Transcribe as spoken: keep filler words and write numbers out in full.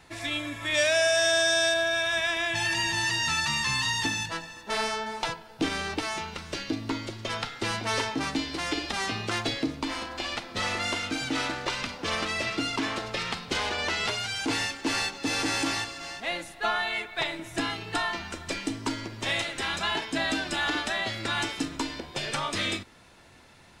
Sin